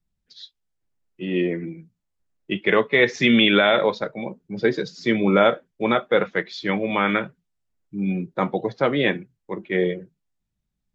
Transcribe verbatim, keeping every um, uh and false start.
Y, y creo que similar, o sea, ¿cómo, cómo se dice? Simular una perfección humana mm, tampoco está bien, porque